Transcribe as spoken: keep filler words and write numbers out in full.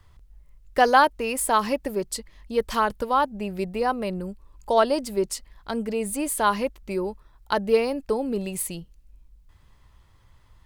ਕਲਾ ਤੇ ਸਾਹਿਤ ਵਿਚ ਯਥਾਰਥਵਾਦ ਦੀ ਵਿਦਿਆ ਮੈਨੂੰ ਕਾਲਿਜ ਵਿਚ ਅੰਗਰੇਜ਼ੀ ਸਾਹਿਤ ਦਿਓ ਅਧਿਅਨ ਤੋਂ ਮਿਲੀ ਸੀ.